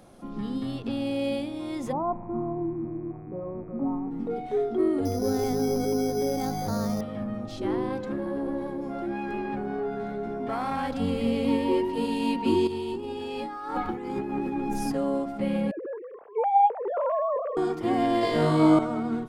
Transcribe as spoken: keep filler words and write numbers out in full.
He is a prince so grand who dwells in a fine chateau. But if he be a prince so fair, we'll tell